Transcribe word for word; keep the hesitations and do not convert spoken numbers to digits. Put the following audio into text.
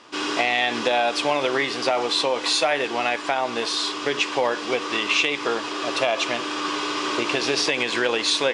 And uh, it's one of the reasons I was so excited when I found this Bridgeport with the shaper attachment, because this thing is really slick.